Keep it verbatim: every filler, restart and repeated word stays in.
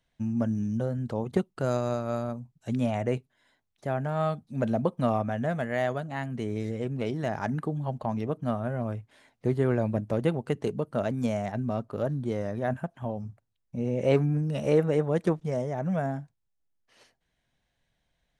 Mình nên tổ chức ờ, ở nhà đi, cho nó mình làm bất ngờ, mà nếu mà ra quán ăn thì em nghĩ là ảnh cũng không còn gì bất ngờ nữa rồi. Kiểu như là mình tổ chức một cái tiệc bất ngờ ở nhà, anh mở cửa anh về cái anh hết hồn. Thì em em em ở chung nhà với ảnh mà.